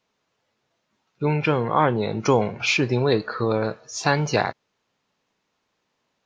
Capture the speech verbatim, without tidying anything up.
雍正二年中士丁未科三甲。